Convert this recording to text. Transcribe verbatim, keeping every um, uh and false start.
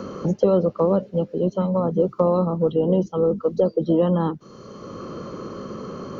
n'ikibazo ukaba watinya kujyayo cyangwa wajyayo ukaba wahahurira n'ibisambo bikaba byakugirira nabi